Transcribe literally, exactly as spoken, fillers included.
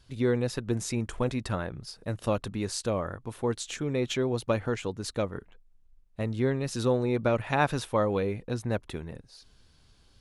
Uranus had been seen twenty times and thought to be a star before its true nature was by Herschel discovered, and Uranus is only about half as far away as Neptune is.